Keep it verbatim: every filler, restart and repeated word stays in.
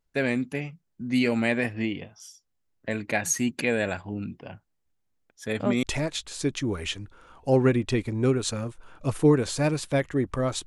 Evidentemente, Diomedes Díaz, el cacique de la Junta. Save me. Attached situation, already taken notice of, afford a satisfactory prospect.